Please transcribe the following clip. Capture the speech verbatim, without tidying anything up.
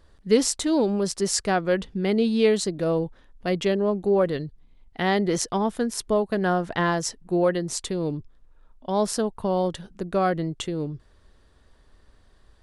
This tomb was discovered many years ago by General Gordon and is often spoken of as Gordon's tomb, also called the Garden Tomb.